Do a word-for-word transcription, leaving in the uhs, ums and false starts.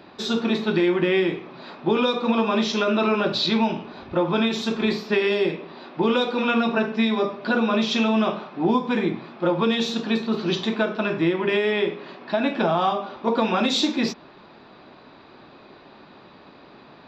యేసుక్రీస్తు దేవుడే. భూలోకములో మనుషులందరూ ఉన్న జీవం ప్రభువైన యేసుక్రీస్తే. భూలోకంలో ఉన్న ప్రతి ఒక్కరు మనుషులో ఉన్న ఊపిరి ప్రభువైన యేసుక్రీస్తు సృష్టికర్తన దేవుడే. కనుక ఒక మనిషికి